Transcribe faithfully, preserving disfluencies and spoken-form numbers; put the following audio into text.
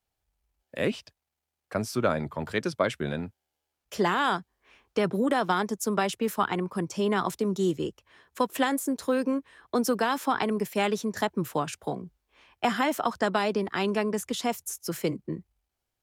Echt? Kannst du da ein konkretes Beispiel nennen? Klar. Der Bruder warnte zum Beispiel vor einem Container auf dem Gehweg, vor Pflanzentrögen und sogar vor einem gefährlichen Treppenvorsprung. Er half auch dabei, den Eingang des Geschäfts zu finden.